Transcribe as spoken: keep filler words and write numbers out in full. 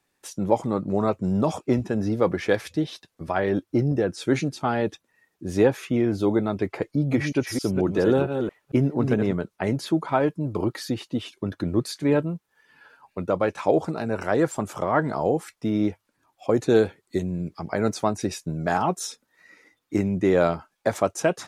letzten Wochen und Monaten noch intensiver beschäftigt, weil in der Zwischenzeit sehr viel sogenannte K I-gestützte Modelle in Unternehmen Einzug halten, berücksichtigt und genutzt werden. Und dabei tauchen eine Reihe von Fragen auf, die heute in, am einundzwanzigsten März in der F A Z